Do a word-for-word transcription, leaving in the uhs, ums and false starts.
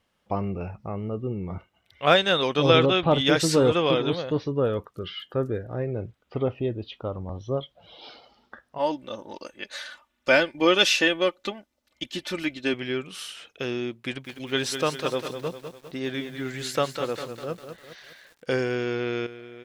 bandı. Anladın mı? Aynen oralarda Orada bir yaş sınırı yoktur, var değil mi? Ustası da yoktur. Tabii aynen. Trafiğe de çıkarmazlar. Allah Allah. Ben bu arada şeye baktım. İki türlü gidebiliyoruz. Ee, biri Bulgaristan tarafından, diğeri Gürcistan tarafından. Ee,